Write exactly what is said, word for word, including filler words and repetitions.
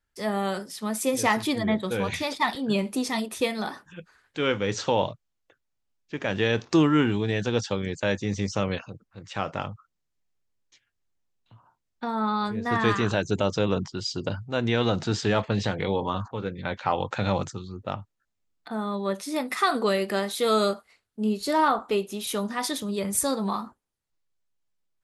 呃什么仙电视剧的，侠剧的那种，什对 么天上一年，地上一天了。对，没错，就感觉度日如年这个成语在金星上面很很恰当。我也嗯、是最近那才知道这个冷知识的。那你有冷知识要分享给我吗？或者你来考我，看看我知不知道？呃，我之前看过一个，就你知道北极熊它是什么颜色的吗？